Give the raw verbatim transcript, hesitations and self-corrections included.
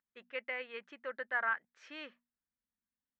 டிக்கெட்டை எச்சி தொட்டு தரான். சீ.